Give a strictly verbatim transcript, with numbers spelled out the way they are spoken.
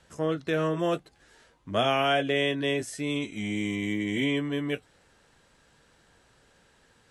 בכל תהומות מעלה נשיאים